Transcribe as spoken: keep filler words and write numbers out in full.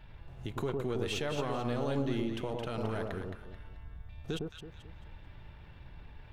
equipped with a Chevron L M D twelve ton record. This